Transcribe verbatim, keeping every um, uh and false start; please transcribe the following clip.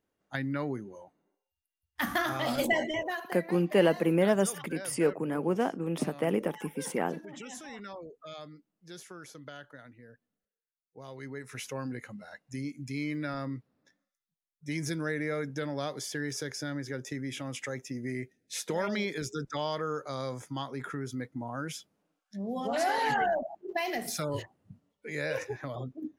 I know we will. Que conté la primera descripció coneguda d'un satèl·lit artificial. Just so you know, um, just for some background here, while we wait for Storm to come back, Dean, um, Dean's in radio, done a lot with Sirius X M. He's got a T V show on Strike T V. Stormy is the daughter of Motley Crue's Mick Mars. Whoa, famous. So, yeah, well,